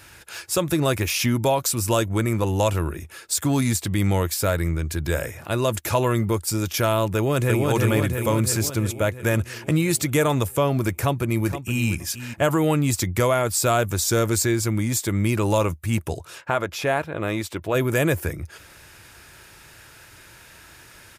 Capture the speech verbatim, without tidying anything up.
Something like a shoebox was like winning the lottery. School used to be more exciting than today. I loved coloring books as a child. There weren't any automated phone systems back then, and you used to get on the phone with a company with ease. Everyone used to go outside for services, and we used to meet a lot of people, have a chat, and I used to play with anything.